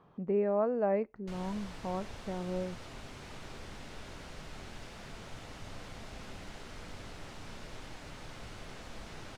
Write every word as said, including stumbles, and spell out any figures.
They all like long hot showers.